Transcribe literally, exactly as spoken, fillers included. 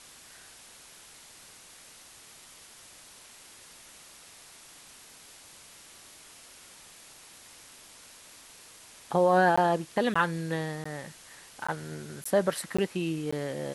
هو بيتكلم عن عن سايبر سيكيورتي